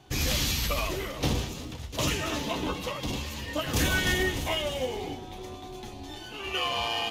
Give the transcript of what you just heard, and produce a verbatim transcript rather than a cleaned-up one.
Uppercut.